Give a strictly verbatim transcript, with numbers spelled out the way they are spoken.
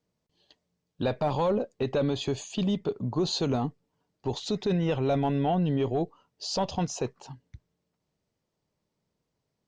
La parole est à Monsieur Philippe Gosselin, pour soutenir l'amendement numéro cent trente-sept.